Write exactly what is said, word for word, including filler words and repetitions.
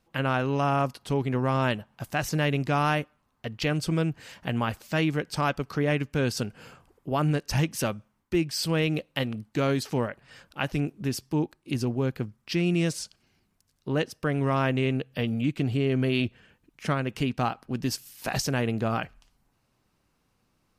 and I loved talking to Ryan, a fascinating guy, a gentleman, and my favourite type of creative person, one that takes a big swing and goes for it. I think this book is a work of genius. Let's bring Ryan in, and you can hear me trying to keep up with this fascinating guy.